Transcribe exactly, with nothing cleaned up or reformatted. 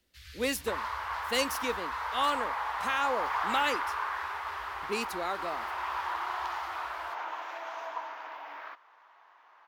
wisdom, thanksgiving, honor, power, might be to our God.